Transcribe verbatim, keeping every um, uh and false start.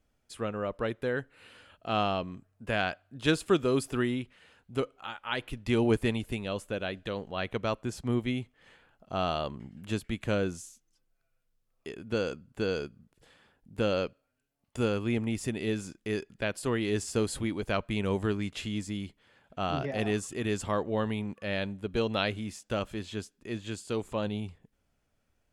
runner up right there. Um, that just for those three, the I, I could deal with anything else that I don't like about this movie. Um, just because the the the the Liam Neeson is it, that story is so sweet without being overly cheesy. Uh, yeah. it is it is heartwarming, and the Bill Nighy stuff is just is just so funny.